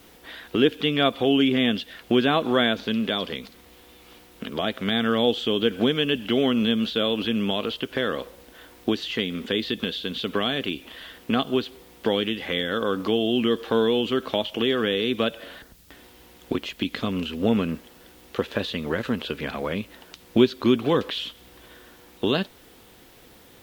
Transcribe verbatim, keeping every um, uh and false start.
lifting up holy hands, without wrath and doubting. In like manner also that women adorn themselves in modest apparel, with shamefacedness and sobriety, not with broided hair, or gold, or pearls, or costly array, but, which becomes woman professing reverence of Yahweh, with good works. Let